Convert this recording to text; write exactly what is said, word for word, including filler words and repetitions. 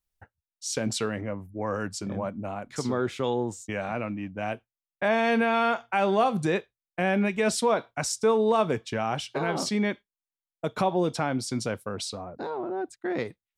censoring of words and, and whatnot. Commercials. So, yeah, I don't need that. And uh, I loved it. And guess what? I still love it, Josh. And oh. I've seen it a couple of times since I first saw it. Oh, well, that's great.